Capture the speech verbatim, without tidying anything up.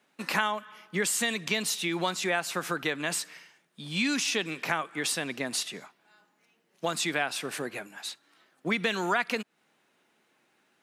count your sin against you once you ask for forgiveness. You shouldn't count your sin against you once you've asked for forgiveness. We've been reconciled.